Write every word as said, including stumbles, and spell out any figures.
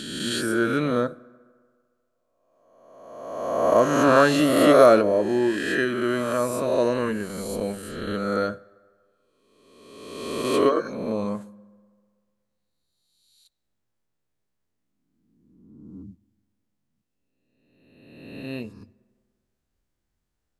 İzledin mi? Abi iyi galiba. Bu evli dünyası falan oynuyor son filmde. Gördün mü onu?